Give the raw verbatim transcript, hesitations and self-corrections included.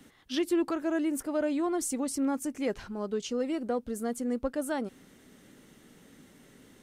Жителю Каркаролинского района всего семнадцать лет. Молодой человек дал признательные показания.